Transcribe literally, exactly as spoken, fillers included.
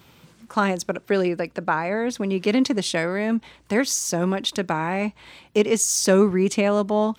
clients, but really like the buyers, when you get into the showroom, there's so much to buy. It is so retailable.